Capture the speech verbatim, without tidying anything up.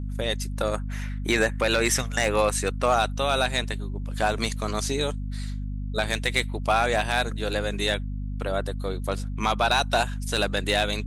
fecha y todo. Y después lo hice un negocio. Toda, toda la gente que ocupaba, mis conocidos, la gente que ocupaba viajar, yo le vendía pruebas de COVID falsas. Más baratas, se las vendía a veinte